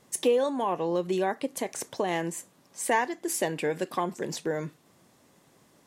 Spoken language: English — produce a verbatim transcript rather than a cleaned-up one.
scale model of the architect's plans sat at the center of the conference room.